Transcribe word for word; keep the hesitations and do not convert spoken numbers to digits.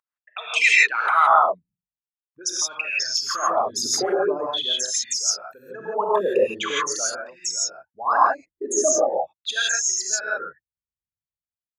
L Q dot com. This podcast is proudly supported by Jets Pizza, the number one pick in Detroit-style pizza. Why? It's simple. Jets is better.